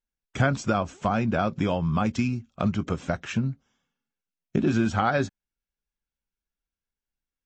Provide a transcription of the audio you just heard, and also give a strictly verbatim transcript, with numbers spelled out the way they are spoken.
Canst thou find out the Almighty unto perfection? It is as high as